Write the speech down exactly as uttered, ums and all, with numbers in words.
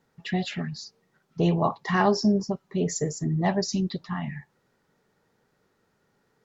treacherous. They walk thousands of paces and never seem to tire.